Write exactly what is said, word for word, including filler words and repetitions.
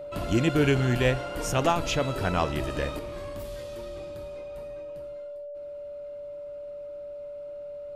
Yeni bölümüyle Salı akşamı Kanal yedi'de.